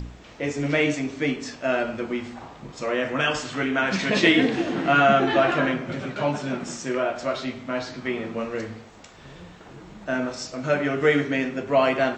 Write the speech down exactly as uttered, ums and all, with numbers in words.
It's an amazing feat um, that we've, sorry, everyone else has really managed to achieve um, by coming from different continents to, uh, to actually manage to convene in one room. Um, I hope you'll agree with me that the bride and